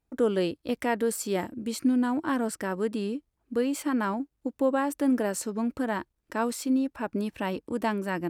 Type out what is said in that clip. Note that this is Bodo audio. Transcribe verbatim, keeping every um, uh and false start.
बदलै एकादशीआ विष्णुनाव आरज गाबो दि बै सानाव उपवास दोनग्रा सुबुंफोरा गावसिनि फाफनिफ्राय उदां जागोन।